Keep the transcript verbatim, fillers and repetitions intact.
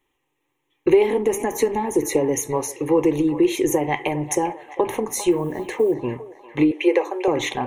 Während des Nationalsozialismus wurde Liebig seiner Ämter und Funktionen enthoben, blieb jedoch in Deutschland.